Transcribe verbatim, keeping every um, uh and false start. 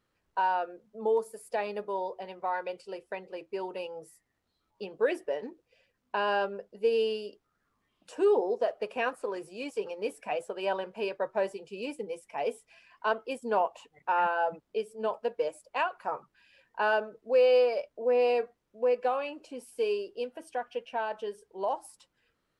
um, more sustainable and environmentally friendly buildings in Brisbane, um, the tool that the council is using in this case, or the L M P are proposing to use in this case, um, is not um, is not the best outcome. Um, we're we're we're going to see infrastructure charges lost